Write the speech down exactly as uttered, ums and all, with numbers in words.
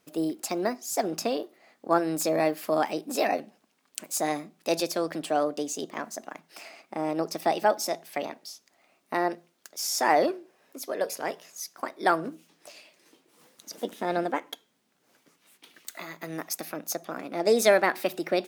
the Tenma seven two one zero four eight zero. It's a digital control D C power supply, uh, zero to thirty volts at three amps. Um, so, this is what it looks like. It's quite long. It's a big fan on the back, uh, and that's the front supply. Now these are about fifty quid